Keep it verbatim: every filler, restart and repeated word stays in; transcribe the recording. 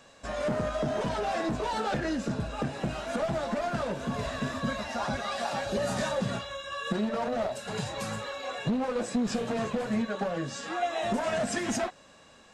ladies, go ladies. Come on, come on. Let's go. So you know what? We want to see some more fun here, boys. We want to see some.